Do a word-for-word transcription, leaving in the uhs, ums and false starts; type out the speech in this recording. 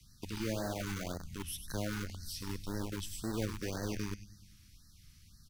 Quería buscar si tenemos fugas de aire